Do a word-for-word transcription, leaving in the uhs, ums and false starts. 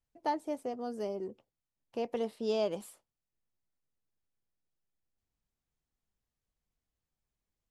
¿Qué tal si hacemos del qué prefieres?